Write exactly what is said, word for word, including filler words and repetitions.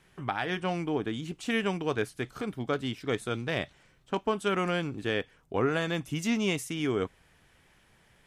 말 정도, 이제 이십칠 일 정도가 됐을 때 큰 두 가지 이슈가 있었는데 첫 번째로는 이제 원래는 디즈니의 씨이오였고